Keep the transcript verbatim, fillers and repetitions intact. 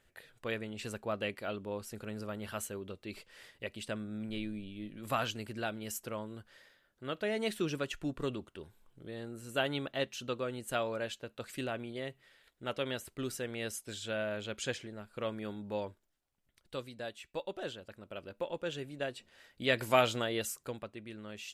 pojawienie się zakładek albo synchronizowanie haseł do tych jakichś tam mniej ważnych dla mnie stron, no to ja nie chcę używać półproduktu. Więc zanim Edge dogoni całą resztę, to chwila minie. Natomiast plusem jest, że, że przeszli na Chromium, bo to widać po operze tak naprawdę. Po operze widać, jak ważna jest kompatybilność